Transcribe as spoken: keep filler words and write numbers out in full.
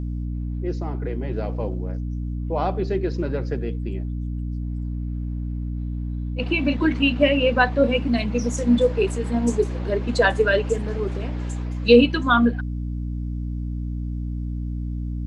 इस आंकड़े में इजाफा हुआ है। तो आप इसे किस नज़र से देखती हैं? देखिए बिल्कुल ठीक है, ये बात तो है कि नब्बे परसेंट जो केसेस हैं वो घर की चारदीवारी के अंदर होते हैं। यही तो मामला